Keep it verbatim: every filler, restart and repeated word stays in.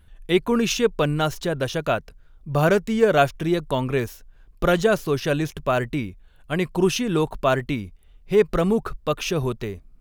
एकोणीसशे पन्नासच्या दशकात भारतीय राष्ट्रीय काँग्रेस, प्रजा सोशालिस्ट पार्टी आणि कृषी लोक पार्टी हे प्रमुख पक्ष होते.